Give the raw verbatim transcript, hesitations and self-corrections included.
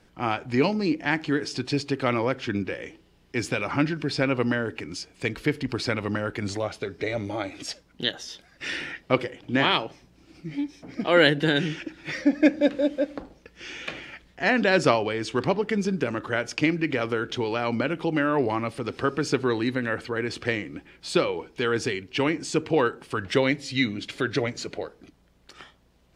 Uh, the only accurate statistic on election day is that one hundred percent of Americans think fifty percent of Americans lost their damn minds. Yes. Okay, now. Wow. All right, then. And as always, Republicans and Democrats came together to allow medical marijuana for the purpose of relieving arthritis pain. So there is a joint support for joints used for joint support.